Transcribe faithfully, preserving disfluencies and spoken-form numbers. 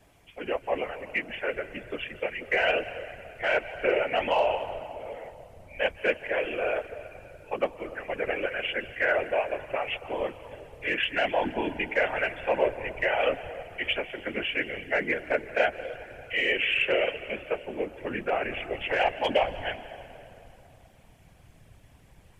hogy a parlamenti képviseletet biztosítani kell, mert nem a nettekkel hadakozni a magyar ellenesekkel választáskor, és nem aggódni kell, hanem szavazni kell, és ezt a közösségünk megértette, és összefogott, szolidáris, vagy saját magát ment.